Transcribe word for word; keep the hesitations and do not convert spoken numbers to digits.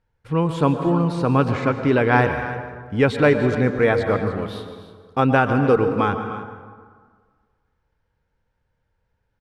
आफ्नो सम्पूर्ण समझ शक्ति लगाएर यसलाई बुझ्ने प्रयास गर्नुहोस्। अन्धाधुन्ध रूपमा